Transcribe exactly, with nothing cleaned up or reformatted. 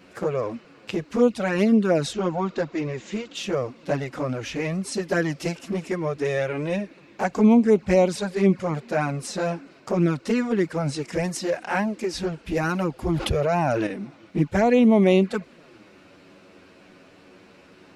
che pur traendo a sua volta beneficio dalle conoscenze, dalle tecniche moderne, ha comunque perso di importanza con notevoli conseguenze anche sul piano culturale. Mi pare il momento